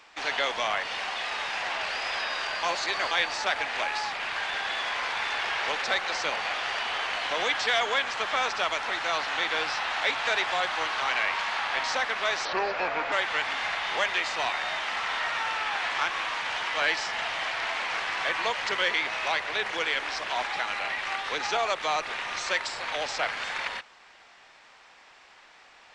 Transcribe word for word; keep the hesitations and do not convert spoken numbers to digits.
To go by. Alcinola in second place. Will take the silver. Poicha wins the first ever three thousand metres, eight thirty-five point nine eight. In second place, silver for Great Britain, Wendy Slide. And place, it looked to me like Lynn Williams of Canada, with Zola Budd sixth or seventh.